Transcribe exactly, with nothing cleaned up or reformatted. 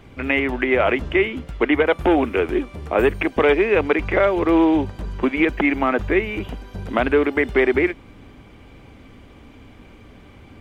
நிர்ணயுடைய அறிக்கை வெளிவரப்போகின்றது. அதற்கு பிறகு அமெரிக்கா ஒரு புதிய தீர்மானத்தை மனித உரிமை பேரவையில்